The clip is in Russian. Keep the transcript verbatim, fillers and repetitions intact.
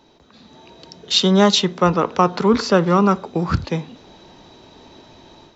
щенячий патруль совенок ух ты